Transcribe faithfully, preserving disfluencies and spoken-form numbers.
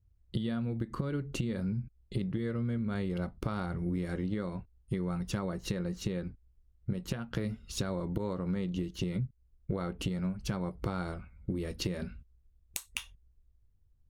Yamo bikodo tyen I dwero me mail apar wi aryo I wang cawa acel acel. Me cake cawa aboro me dieceng wa otieno cawa apar wi acel.